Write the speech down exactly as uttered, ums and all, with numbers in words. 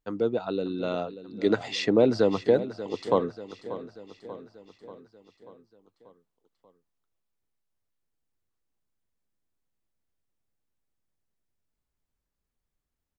امبابي على ال- الجناح الشمال زي ما كان واتفرج.